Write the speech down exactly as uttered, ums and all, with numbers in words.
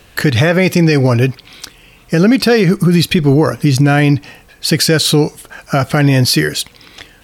could have anything they wanted. And let me tell you who, who these people were, these nine successful uh, financiers.